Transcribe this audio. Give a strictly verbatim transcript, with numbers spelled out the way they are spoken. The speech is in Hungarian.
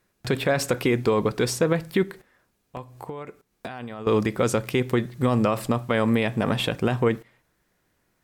Hogyha ezt a két dolgot összevetjük, akkor árnyalódik az a kép, hogy Gandalfnak vajon miért nem esett le, hogy